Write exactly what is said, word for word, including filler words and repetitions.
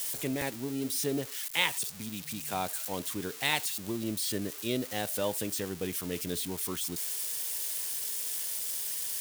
and Matt Williamson at B D Peacock on Twitter, at Williamson N F L. Thanks everybody for making us your first listen.